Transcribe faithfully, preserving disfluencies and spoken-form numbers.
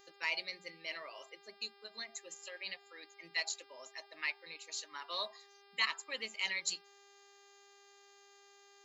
with vitamins and minerals. It's like the equivalent to a serving of fruits and vegetables at the micronutrition level. That's where this energy